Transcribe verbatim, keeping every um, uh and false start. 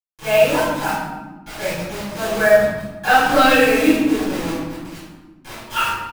Okay? Great. But we're uploading.